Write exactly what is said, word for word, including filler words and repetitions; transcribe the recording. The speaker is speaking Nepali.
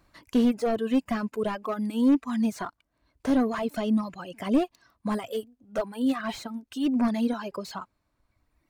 केही जरुरी काम पुरा गर्नै पर्नेछ, तर वाइफाई नभएकाले मलाई एकदमै आशङ्कित बनाइरहेको छ।